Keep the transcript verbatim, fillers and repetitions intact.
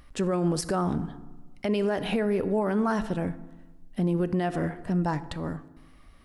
Jerome was gone, and he let Harriet Warren laugh at her, and he would never come back to her.